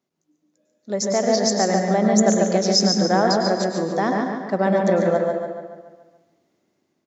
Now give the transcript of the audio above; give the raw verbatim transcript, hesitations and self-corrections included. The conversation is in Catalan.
Les terres estaven plenes de riqueses naturals per explotar que van atreure la